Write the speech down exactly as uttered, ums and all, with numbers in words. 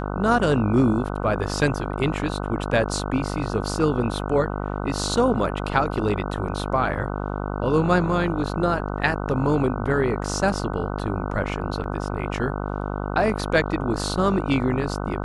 not unmoved by the sense of interest which that species of sylvan sport is so much calculated to inspire, although my mind was not at the moment very accessible to impressions of this nature, I expected with some eagerness the